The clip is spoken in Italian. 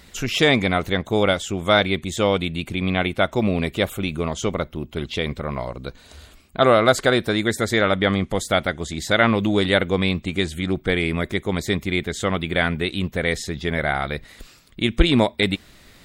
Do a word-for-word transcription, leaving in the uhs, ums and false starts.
Su Schengen, altri ancora su vari episodi di criminalità comune che affliggono soprattutto il centro-nord. Allora, la scaletta di questa sera l'abbiamo impostata così. Saranno due gli argomenti che svilupperemo e che, come sentirete, sono di grande interesse generale. Il primo è di